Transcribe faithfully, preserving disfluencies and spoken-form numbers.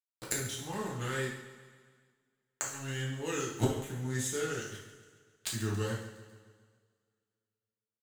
And tomorrow night, I mean, what, what can we say? You go back?